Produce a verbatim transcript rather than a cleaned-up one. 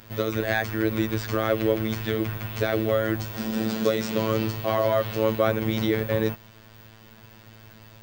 doesn't accurately describe what we do. That word is placed on our art form by the media, and it